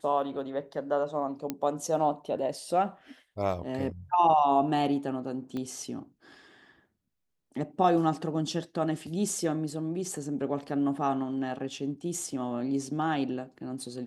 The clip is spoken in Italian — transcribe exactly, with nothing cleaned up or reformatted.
storico di vecchia data, sono anche un po' anzianotti adesso, eh. Ah, ok. Eh, però meritano tantissimo. E poi un altro concertone fighissimo, mi sono vista sempre qualche anno fa, non è recentissimo, gli Smile, che non so se